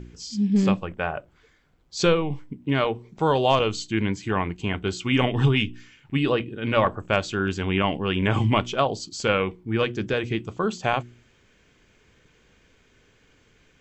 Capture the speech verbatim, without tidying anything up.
mm-hmm. stuff like that. So, you know, for a lot of students here on the campus, we don't really, we like know our professors and we don't really know much else. So we like to dedicate the first half